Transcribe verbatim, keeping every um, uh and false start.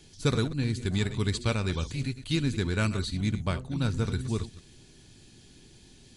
se reúne este miércoles para debatir quiénes deberán recibir vacunas de refuerzo